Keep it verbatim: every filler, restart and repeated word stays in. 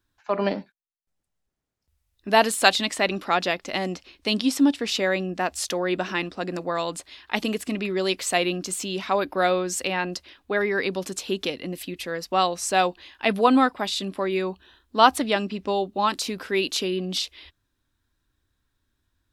for me. That is such an exciting project, and thank you so much for sharing that story behind Plug in the World. I think it's going to be really exciting to see how it grows and where you're able to take it in the future as well. So I have one more question for you. Lots of young people want to create change.